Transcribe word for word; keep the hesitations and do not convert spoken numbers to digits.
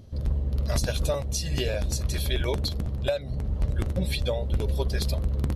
Un certain Tillières s'était fait l'hôte, l'ami, le confident de nos protestants.